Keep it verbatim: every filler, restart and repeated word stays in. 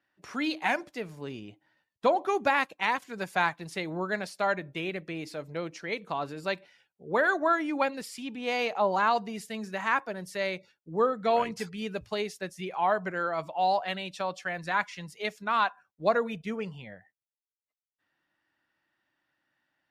preemptively. Don't go back after the fact and say, we're going to start a database of no trade clauses. Like, where were you when the C B A allowed these things to happen and say, we're going right. to be the place that's the arbiter of all N H L transactions? If not, what are we doing here?